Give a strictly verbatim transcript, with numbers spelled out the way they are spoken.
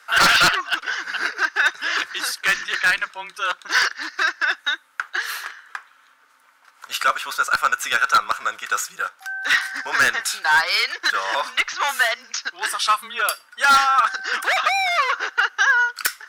Ich gönn dir keine Punkte. Ich glaube, ich muss mir jetzt einfach eine Zigarette anmachen, dann geht das wieder. Moment. Nein. Doch. Nix Moment. Wo ist das schaffen wir? Ja.